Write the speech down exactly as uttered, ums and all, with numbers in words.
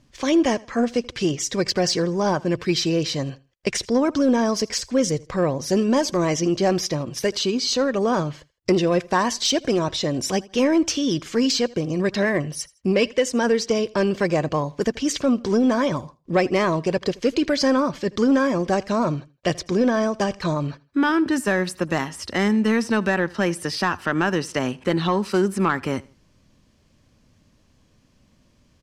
Find that perfect piece to express your love and appreciation. Explore Blue Nile's exquisite pearls and mesmerizing gemstones that she's sure to love. Enjoy fast shipping options like guaranteed free shipping and returns. Make this Mother's Day unforgettable with a piece from Blue Nile. Right now, get up to fifty percent off at Blue Nile dot com. That's Blue Nile dot com. Mom deserves the best, and there's no better place to shop for Mother's Day than Whole Foods Market.